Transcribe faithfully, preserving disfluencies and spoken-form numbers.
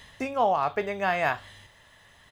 จริงเหรอวะเป็นยังไงอ่ะ